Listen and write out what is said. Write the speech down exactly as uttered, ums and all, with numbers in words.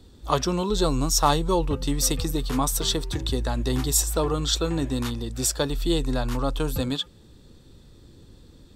Acun Ilıcalı'nın sahibi olduğu T V sekizdeki MasterChef Türkiye'den dengesiz davranışları nedeniyle diskalifiye edilen Murat Özdemir,